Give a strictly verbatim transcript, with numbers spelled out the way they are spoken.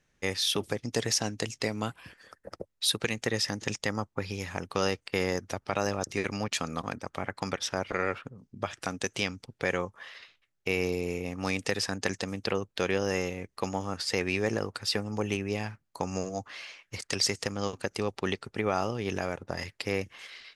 Es súper interesante el tema, súper interesante el tema, pues, y es algo de que da para debatir mucho, ¿no? Da para conversar bastante tiempo, pero eh, muy interesante el tema introductorio de cómo se vive la educación en Bolivia, cómo está el sistema educativo público y privado, y la verdad es que